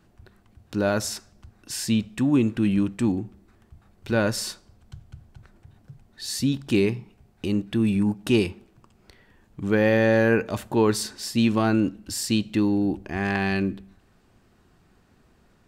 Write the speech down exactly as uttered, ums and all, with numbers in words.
plus C two into U two plus C K into U K, where of course C one, C two and